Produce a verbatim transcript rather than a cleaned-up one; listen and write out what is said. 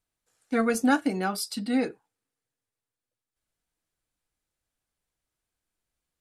There was nothing else to do.